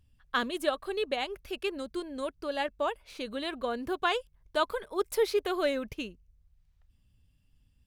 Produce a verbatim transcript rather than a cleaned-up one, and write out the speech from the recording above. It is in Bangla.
আমি যখনই ব্যাঙ্ক থেকে নতুন নোট তোলার পর সেগুলোর গন্ধ পাই, তখন উচ্ছ্বসিত হয়ে উঠি।